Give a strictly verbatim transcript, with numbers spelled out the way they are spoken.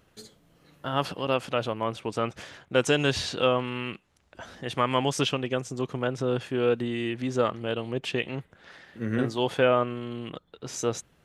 Ah, oder vielleicht auch neunzig Prozent. Letztendlich, ähm, ich meine, man musste schon die ganzen Dokumente für die Visa-Anmeldung mitschicken. Mhm. Insofern ist das